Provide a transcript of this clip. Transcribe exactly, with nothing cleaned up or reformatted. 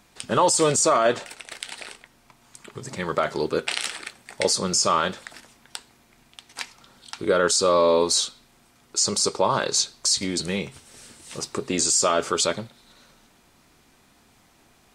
And also inside, move the camera back a little bit, also inside, we got ourselves some supplies. Excuse me. Let's put these aside for a second.